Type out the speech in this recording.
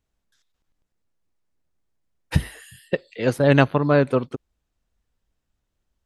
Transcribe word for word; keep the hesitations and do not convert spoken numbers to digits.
O sea, es una forma de tortura.